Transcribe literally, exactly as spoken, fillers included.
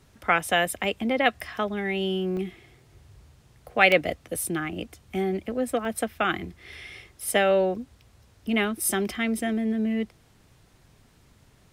process, I ended up coloring quite a bit this night, and it was lots of fun. So, you know, sometimes I'm in the mood